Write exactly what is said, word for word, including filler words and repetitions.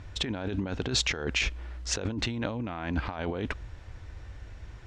United Methodist Church, seventeen oh nine Highway